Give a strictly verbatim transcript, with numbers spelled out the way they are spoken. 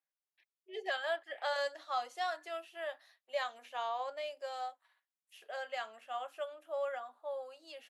日想要吃嗯，好像就是两勺那个是呃，两勺生抽，然后一